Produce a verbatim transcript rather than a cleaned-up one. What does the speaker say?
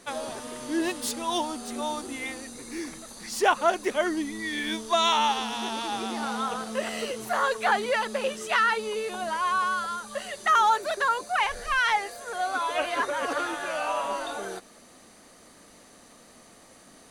求求你，下点雨吧！哎呀，三个月没下雨了，脑子都快旱死了呀！